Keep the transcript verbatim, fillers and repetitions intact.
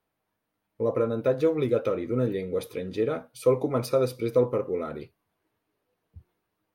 L'aprenentatge obligatori d'una llengua estrangera sol començar després del parvulari.